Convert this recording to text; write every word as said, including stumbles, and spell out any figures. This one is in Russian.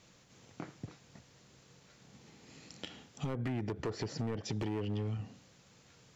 обида после смерти брежнева.